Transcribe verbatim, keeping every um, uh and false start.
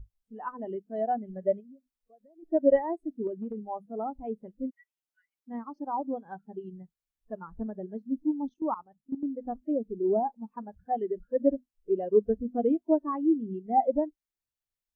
الأعلى للطيران المدني، وذلك برئاسة وزير المواصلات عيسى الفندق واثني عشر عضوا آخرين. كما اعتمد المجلس مشروع مرسوم بترقية اللواء محمد خالد الخضر إلى رتبة فريق وتعيينه نائبا